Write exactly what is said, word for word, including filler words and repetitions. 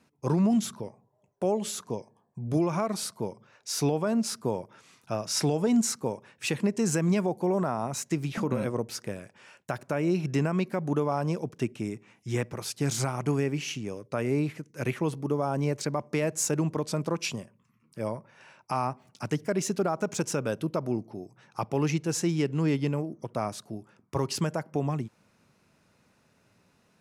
Rumunsko, Polsko, Bulharsko, Slovensko, Slovinsko, všechny ty země okolo nás, ty východoevropské, tak ta jejich dynamika budování optiky je prostě řádově vyšší. Jo. Ta jejich rychlost budování je třeba pět až sedm procent ročně. Jo. A, a teďka, když si to dáte před sebe, tu tabulku, a položíte si jednu jedinou otázku, proč jsme tak pomalí?